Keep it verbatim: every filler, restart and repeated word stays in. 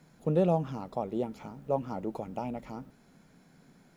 คุณได้ลองหาก่อนหรือยังคะลองหาดูก่อนได้นะคะ